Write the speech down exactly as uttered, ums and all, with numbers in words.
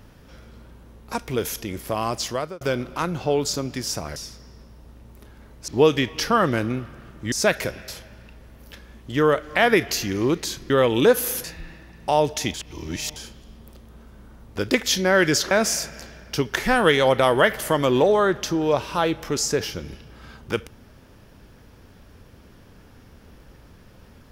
Uplifting thoughts rather than unwholesome desires will determine your second, your attitude, your lift altitude. The dictionary describes to carry or direct from a lower to a high precision. The